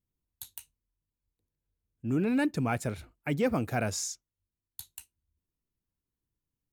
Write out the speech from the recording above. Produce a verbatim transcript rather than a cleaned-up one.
Nunannen tumatir a gefen karas.